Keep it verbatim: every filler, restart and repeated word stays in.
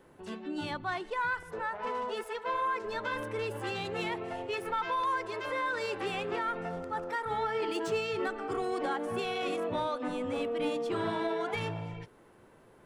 Небо ясно, и сегодня воскресенье, и свободен целый день я. Под корой личинок груда, все исполнены причуд.